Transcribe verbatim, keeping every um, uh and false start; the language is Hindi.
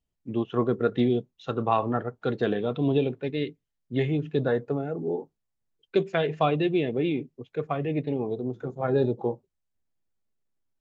दूसरों के प्रति सद्भावना रख कर चलेगा, तो मुझे लगता है कि यही उसके दायित्व है। और वो उसके फा- फायदे भी हैं भाई, उसके फायदे कितने हो गए, तुम उसके फायदे देखो।